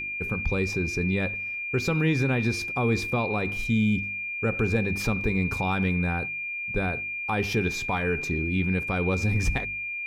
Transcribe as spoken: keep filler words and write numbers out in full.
different places. And yet, for some reason, I just always felt like he represented something in climbing that that I should aspire to, even if I wasn't exactly